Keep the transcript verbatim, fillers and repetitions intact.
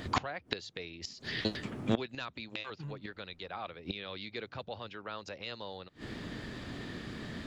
crack the space would not be worth what you're going to get out of it. You know, you get a couple hundred rounds of ammo and